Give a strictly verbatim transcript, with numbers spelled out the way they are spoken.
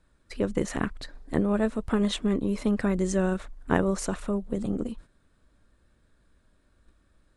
of this act, and whatever punishment you think I deserve, I will suffer willingly.